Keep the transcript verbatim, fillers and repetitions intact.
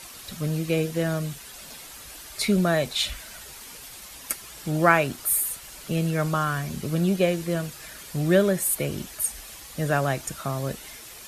when you gave them too much rights in your mind, when you gave them real estate, as I like to call it,